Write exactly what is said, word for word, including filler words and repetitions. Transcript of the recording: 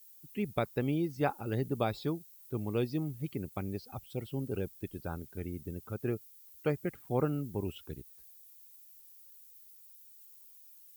تُہۍ بدتمیز یا علیحدٕ باسیٚو، تہٕ مُلٲزِم ہٮ۪کہِ نہٕ پنٛنِس افسر سُنٛد رٲبطٕچ زانٛکٲری دِنہٕ خٲطرٕ تۄہہِ پٮ۪ٹھ فوراً بھروسہٕ کٔرِتھ۔